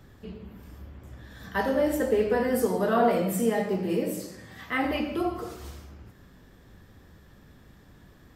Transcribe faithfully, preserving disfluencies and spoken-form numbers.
Otherwise, the paper is overall N C E R T based, and it took